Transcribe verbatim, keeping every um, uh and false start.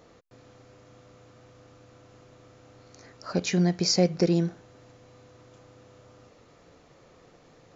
хочу написать дрим